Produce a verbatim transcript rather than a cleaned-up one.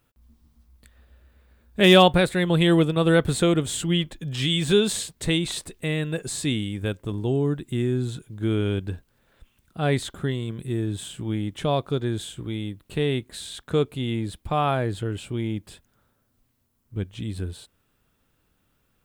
Hey y'all, Pastor Emil here with another episode of Sweet Jesus. Taste and see that the Lord is good. Ice cream is sweet, chocolate is sweet, cakes, cookies, pies are sweet, but Jesus